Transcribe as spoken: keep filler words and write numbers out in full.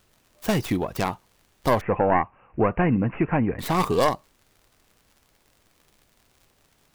再去我家，到时候啊，我带你们去看远沙河。